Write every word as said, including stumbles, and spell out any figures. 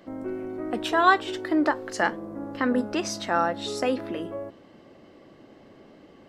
A charged conductor can be discharged safely.